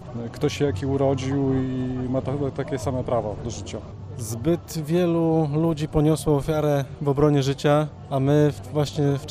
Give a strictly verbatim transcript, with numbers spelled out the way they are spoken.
Kto się jaki urodził i ma to, takie same prawo do życia. Zbyt wielu ludzi poniosło ofiarę w obronie życia, a my właśnie w